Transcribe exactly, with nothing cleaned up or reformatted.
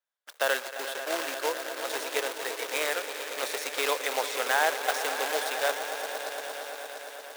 el discurso público, no sé si quiero entretener, no sé si quiero emocionar haciendo música.